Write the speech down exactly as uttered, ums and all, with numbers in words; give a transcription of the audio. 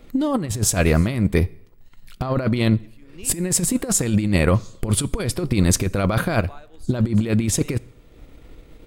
No necesariamente. Ahora bien, si necesitas el dinero, por supuesto tienes que trabajar. La Biblia dice que